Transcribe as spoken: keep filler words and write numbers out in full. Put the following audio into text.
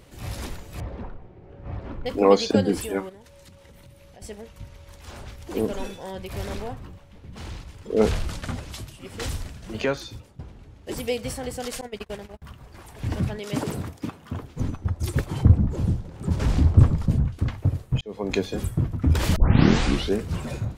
Peut-être qu'on met des codes aussi en haut, non? Ah, c'est bon. Des codes en, en, des codes en bois? Ouais. Tu les fais? Il casse. Vas-y, bah, descends, descends, descends, mets des codes en bois. Je suis en train de les mettre. Je suis en train de casser. Je sais.